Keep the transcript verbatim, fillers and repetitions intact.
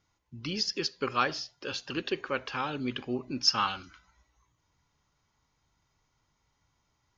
Dies ist bereits das dritte Quartal mit roten Zahlen.